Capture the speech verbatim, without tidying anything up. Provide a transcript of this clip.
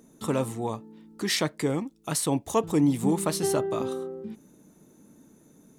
la voix, que chacun, à son propre niveau, fasse sa part.